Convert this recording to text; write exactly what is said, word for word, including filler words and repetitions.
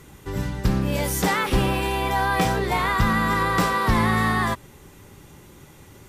Yes, I hear all your lies.